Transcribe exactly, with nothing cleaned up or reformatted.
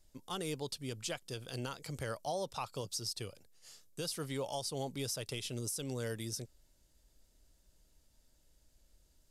unable to be objective and not compare all apocalypses to it. This review also won't be a citation of the similarities